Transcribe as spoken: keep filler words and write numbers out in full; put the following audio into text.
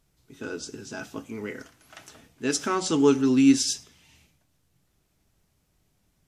because it is that fucking rare. This console was released